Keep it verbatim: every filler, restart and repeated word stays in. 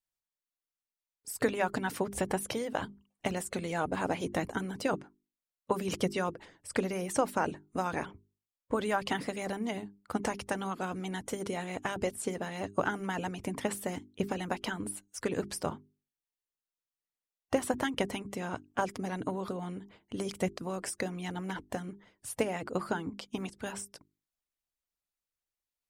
Skulle jag kunna fortsätta skriva eller skulle jag behöva hitta ett annat jobb? Och vilket jobb skulle det i så fall vara? Borde jag kanske redan nu kontakta några av mina tidigare arbetsgivare och anmäla mitt intresse ifall en vakans skulle uppstå? Dessa tankar tänkte jag allt medan oron, likt ett vågskum genom natten, steg och sjönk i mitt bröst.